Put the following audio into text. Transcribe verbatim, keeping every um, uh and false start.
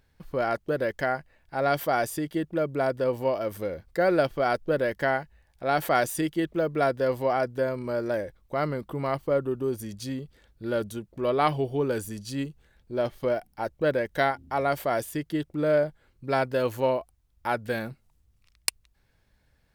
ƒe akpe ɖeka alafa asiekɛ kple blaade-vɔ-eve. Ke le ƒe akpe ɖeka alafa asiekɛ kple blaade-vɔ-ade me le Kwame Nkrumah ƒe ɖoɖo zi dzi le dukplɔla xoxo le zi dzi le ƒe akpe ɖeka alafa asiekɛ kple blaade-vɔ-ade.